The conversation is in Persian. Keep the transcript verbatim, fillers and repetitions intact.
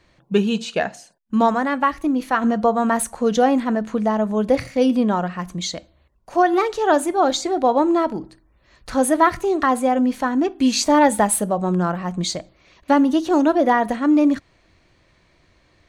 به هیچ کس. مامانم وقتی میفهمه بابام از کجا این همه پول درآورده خیلی ناراحت میشه. کلاً که راضی به آشتی به بابام نبود. تازه وقتی این قضیه رو میفهمه بیشتر از دست بابام ناراحت میشه و میگه که اونا به درد هم نمیخوره.